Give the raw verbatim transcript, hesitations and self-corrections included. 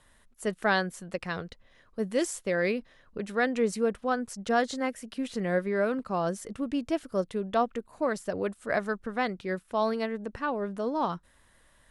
said Franz, said the Count. With this theory, which renders you at once judge and executioner of your own cause, it would be difficult to adopt a course that would forever prevent your falling under the power of the law.